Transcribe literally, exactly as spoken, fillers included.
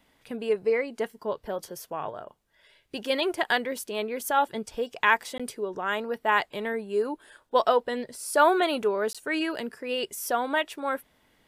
can be a very difficult pill to swallow. Beginning to understand yourself and take action to align with that inner you will open so many doors for you and create so much more